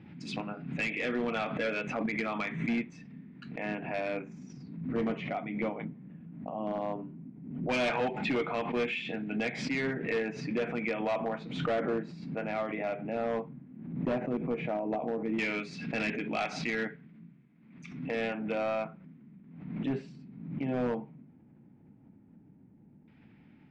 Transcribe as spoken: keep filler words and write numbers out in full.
just want to thank everyone out there that's helped me get on my feet and has pretty much got me going. Um, what I hope to accomplish in the next year is to definitely get a lot more subscribers than I already have now. Definitely push out a lot more videos than I did last year. And uh, just, you know,